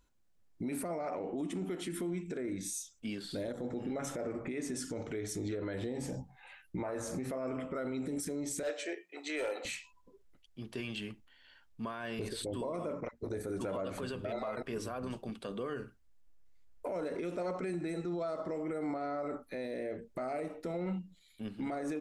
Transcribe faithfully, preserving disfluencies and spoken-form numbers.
Me falaram, ó, o último que eu tive foi o i três, Isso. né? Foi um pouquinho mais caro do que esse, esse comprei assim de emergência, mas me falaram que para mim tem que ser um i sete em diante. Entendi. Mas Você concorda para poder fazer tu trabalho roda de coisa bem faculdade? pesada no computador? Olha, eu estava aprendendo a programar é, Python, Uhum. mas eu